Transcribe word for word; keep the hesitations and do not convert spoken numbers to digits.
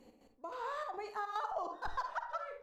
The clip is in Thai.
บ้าไม่เอา